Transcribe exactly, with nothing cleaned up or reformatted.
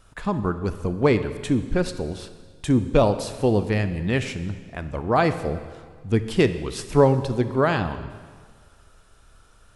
cumbered with the weight of two pistols, two belts full of ammunition, and the rifle, the kid was thrown to the ground.